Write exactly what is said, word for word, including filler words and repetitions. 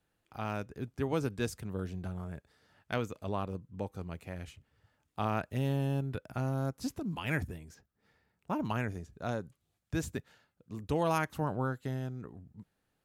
Uh, it, there was a disk conversion done on it. That was a lot of the bulk of my cash. Uh, and uh, just the minor things. A lot of minor things. Uh, this thing, door locks weren't working.